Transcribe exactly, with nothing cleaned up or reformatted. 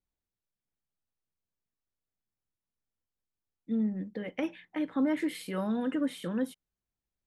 嗯，对，哎哎，旁边是熊，这个熊的熊